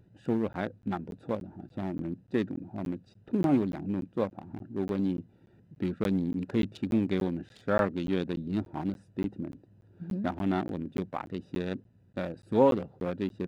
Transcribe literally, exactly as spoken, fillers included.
收入还蛮不错的哈。像我们这种的话，我们通常有两种做法哈。如果你比如说你你可以提供给我们十二个月的银行的 statement， 然后呢，我们就把这些呃所有的和这些